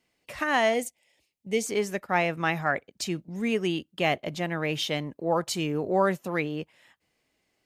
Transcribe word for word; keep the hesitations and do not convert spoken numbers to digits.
because this is the cry of my heart, to really get a generation or two or three